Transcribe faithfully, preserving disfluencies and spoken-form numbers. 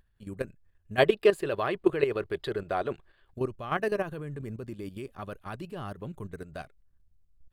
யுடன் நடிக்க சில வாய்ப்புகளை அவர் பெற்றிருந்தாலும், ஒரு பாடகராக வேண்டும் என்பதிலேயே அவர் அதிக ஆர்வம் கொண்டிருந்தார்.